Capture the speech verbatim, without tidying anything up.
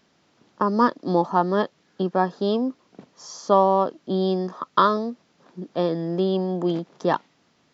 Ahmad Mohamed Ibrahim Saw Ean Ang and Lim Wee Kiak